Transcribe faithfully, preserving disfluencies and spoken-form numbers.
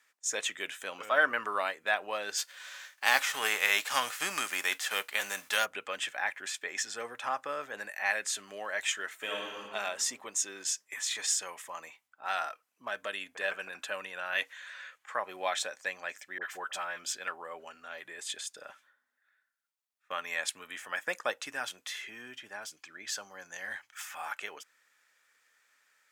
such a good film. If I remember right, that was actually a Kung Fu movie they took and then dubbed a bunch of actors' faces over top of, and then added some more extra film uh, sequences. It's just so funny. Uh, my buddy Devin and Tony and I probably watched that thing like three or four times in a row one night. It's just a funny-ass movie from, I think, like two thousand two, two thousand three, somewhere in there. Fuck, it was...